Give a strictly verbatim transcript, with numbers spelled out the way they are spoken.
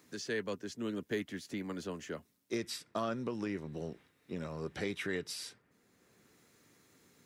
to say about this New England Patriots team on his own show. It's unbelievable. You know, the Patriots,